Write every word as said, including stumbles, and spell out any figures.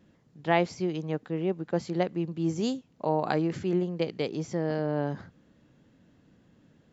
drives you in your career because you like being busy or are you feeling that there is a